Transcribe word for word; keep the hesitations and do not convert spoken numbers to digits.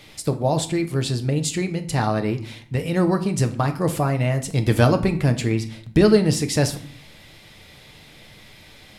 It's the Wall Street versus Main Street mentality, the inner workings of microfinance in developing countries, building a successful...